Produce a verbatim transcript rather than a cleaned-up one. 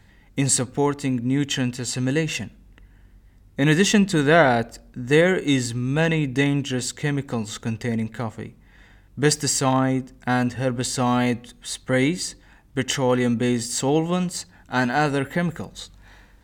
in supporting nutrient assimilation. In addition to that, there is many dangerous chemicals containing coffee, pesticide and herbicide sprays, petroleum-based solvents, and other chemicals.